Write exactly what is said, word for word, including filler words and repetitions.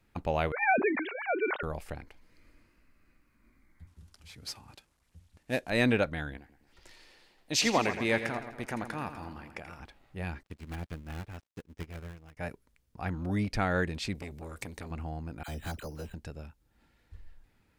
example, I would girlfriend. She was hot. I ended up marrying her. And she, she wanted to be a cop, become a cop. Oh my God. Yeah. Could you imagine that? Us sitting together. Like I, I'm retired and she'd be working, coming home, and I'd have to listen to the